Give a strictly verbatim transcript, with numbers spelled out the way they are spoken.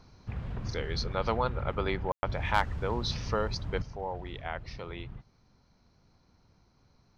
If there is another one, I believe we'll have to hack those first before we actually